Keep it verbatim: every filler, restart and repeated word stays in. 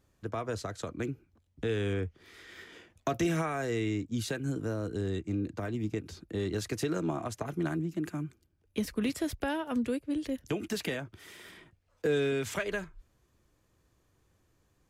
Det er bare været sagt sådan, ikke? Øh, og det har øh, i sandhed været øh, en dejlig weekend. Øh, jeg skal tillade mig at starte min egen weekend, Karen. Jeg skulle lige til at spørge, om du ikke ville det. Jo, det skal jeg. Øh, fredag